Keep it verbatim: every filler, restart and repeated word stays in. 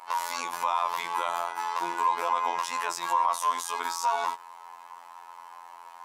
Viva a Vida, um programa com dicas e informações sobre saúde.